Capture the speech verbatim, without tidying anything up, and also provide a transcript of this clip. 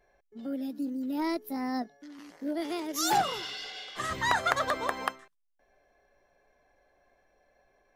Bună dimineața!